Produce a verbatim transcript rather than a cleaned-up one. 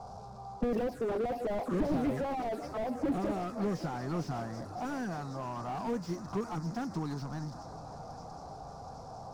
Lo so, lo so, non ricordo. Ah, lo sai, lo sai. Ah, allora, oggi, intanto voglio sapere